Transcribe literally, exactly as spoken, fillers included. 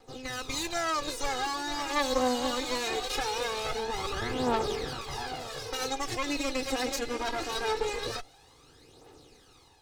نبینم زهرای کروانم. معلومه خیلی دلتنگ شده برای حرمه.